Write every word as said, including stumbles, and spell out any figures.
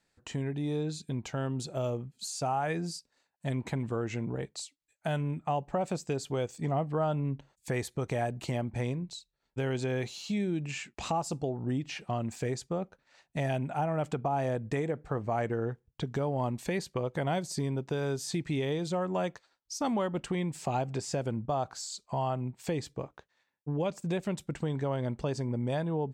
opportunity is in terms of size and conversion rates. And I'll preface this with, you know, I've run Facebook ad campaigns. There is a huge possible reach on Facebook, and I don't have to buy a data provider to go on Facebook. And I've seen that the C P As are like somewhere between five to seven bucks on Facebook. What's the difference between going and placing the manual